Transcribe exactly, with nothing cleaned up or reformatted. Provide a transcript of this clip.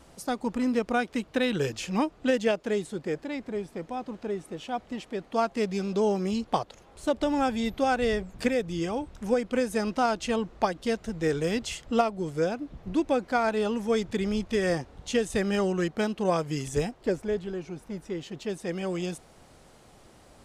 Asta cuprinde practic trei legi, nu? Legea trei sute trei, trei sute patru, trei sute șaptesprezece, toate din două mii patru. Săptămâna viitoare, cred eu, voi prezenta acel pachet de legi la guvern, după care îl voi trimite C S M-ului pentru avize, că legile justiției și C S M-ul este